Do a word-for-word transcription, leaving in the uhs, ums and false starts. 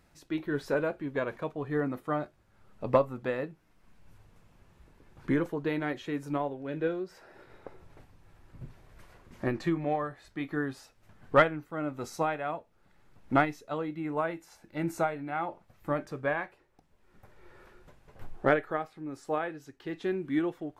Speaker setup, you've got a couple here in the front above the bed. Beautiful day-night shades in all the windows. And two more speakers right in front of the slide out. Nice L E D lights inside and out, front to back. Right across from the slide is the kitchen. Beautiful